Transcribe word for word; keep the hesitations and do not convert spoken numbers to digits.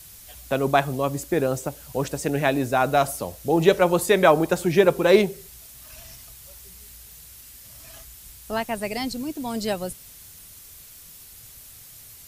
Está no bairro Nova Esperança, onde está sendo realizada a ação. Bom dia para você, Mel. Muita sujeira por aí? Olá, Casagrande. Muito bom dia a você.